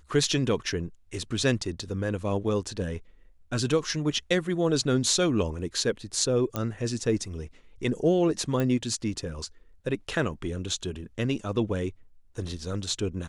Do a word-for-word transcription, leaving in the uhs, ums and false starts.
Christian doctrine is presented to the men of our world today as a doctrine which everyone has known so long and accepted so unhesitatingly in all its minutest details that it cannot be understood in any other way than it is understood now.